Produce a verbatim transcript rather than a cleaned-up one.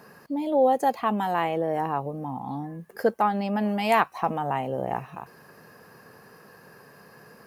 ไม่รู้ว่าจะทำอะไรเลยอะค่ะคุณหมอ คือตอนนี้มันไม่อยากทำอะไรเลยอะค่ะ